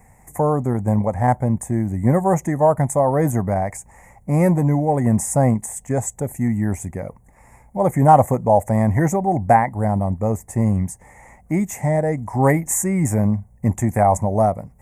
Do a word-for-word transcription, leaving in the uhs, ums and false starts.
further than what happened to the University of Arkansas Razorbacks and the New Orleans Saints just a few years ago. Well, if you're not a football fan, here's a little background on both teams. Each had a great season in two thousand eleven.